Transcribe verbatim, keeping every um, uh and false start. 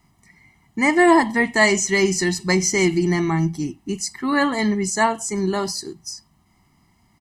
Never advertise razors by saving a monkey. It's cruel and results in lawsuits.